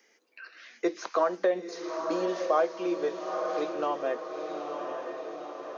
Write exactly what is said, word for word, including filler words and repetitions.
Its contents deal partly with trigonometry.